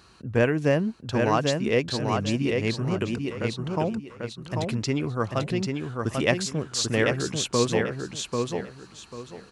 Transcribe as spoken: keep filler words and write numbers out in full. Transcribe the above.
Better then to Better lodge the eggs in the immediate neighborhood of the present home, and to continue her hunting with the excellent snare at her disposal.